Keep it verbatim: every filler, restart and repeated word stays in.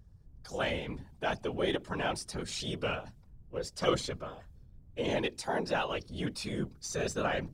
claimed that the way to pronounce Toshiba was Toshiba. And it turns out, like, YouTube says that I am